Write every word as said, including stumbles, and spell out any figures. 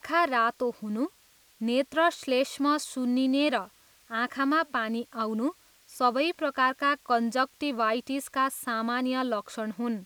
आँखा रातो हुनु, नेत्रश्लेष्म सुन्निने र आँखामा पानी आउनु सबै प्रकारका कन्जक्टिभाइटिसका सामान्य लक्षण हुन्।